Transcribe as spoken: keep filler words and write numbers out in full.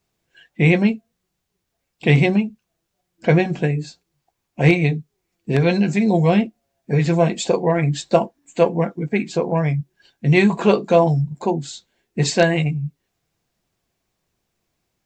Can you hear me? Can you hear me? Come in, please. I hear you. Is everything all right? Everything's all right. Stop worrying. Stop. Stop. Repeat. Stop worrying. A new clock gone. Of course. It's saying.